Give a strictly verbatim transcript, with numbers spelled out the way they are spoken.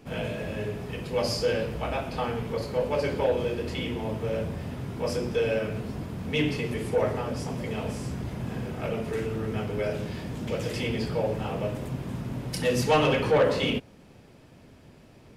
Uh, it was uh, by that time it was called, what's it called, the team of uh, was it the M I B team before? Now it's something else. Uh, I don't really remember where, what the team is called now, but it's one of the core teams.